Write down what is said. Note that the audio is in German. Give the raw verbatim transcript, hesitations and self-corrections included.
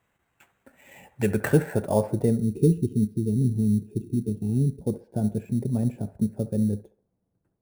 Der Begriff wird außerdem in kirchlichen Zusammenhängen für die liberalen protestantischen Gemeinschaften verwendet.